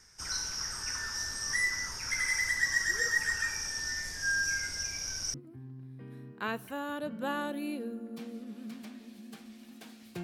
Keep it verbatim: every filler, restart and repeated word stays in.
I thought about you